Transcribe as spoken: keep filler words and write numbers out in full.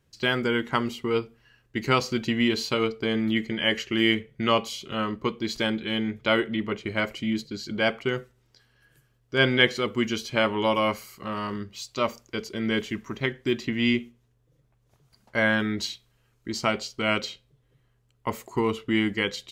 stand that it comes with. Because the T V is so thin, you can actually not um, put the stand in directly, but you have to use this adapter. Then next up we just have a lot of um, stuff that's in there to protect the T V. And besides that, of course, we'll get